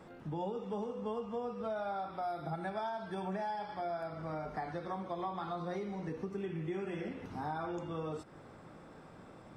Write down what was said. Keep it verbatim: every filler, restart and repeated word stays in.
बहुत बहुत बहुत बहुत धन्यवाद जो भाया कार्यक्रम कल मानस भाई मुझे देखुली वीडियो रे आ